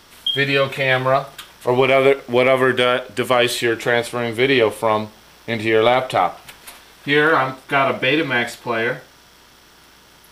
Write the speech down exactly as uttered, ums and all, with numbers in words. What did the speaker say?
video camera or whatever, whatever de device you're transferring video from into your laptop. Here I've got a Betamax player.